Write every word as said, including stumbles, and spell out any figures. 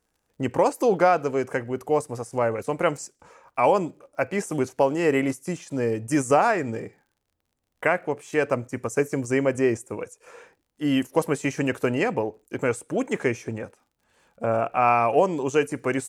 не просто угадывает, как будет космос осваиваться, он прям, а он описывает вполне реалистичные дизайны, как вообще там типа с этим взаимодействовать. И в космосе еще никто не был, например, спутника еще нет. А он уже типа